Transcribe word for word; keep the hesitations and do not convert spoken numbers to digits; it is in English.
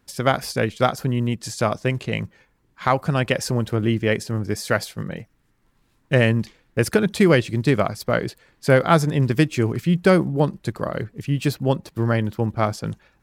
to that stage, that's when you need to start thinking, how can I get someone to alleviate some of this stress from me? And there's kind of two ways you can do that, I suppose. So as an individual, if you don't want to grow, if you just want to remain as one person,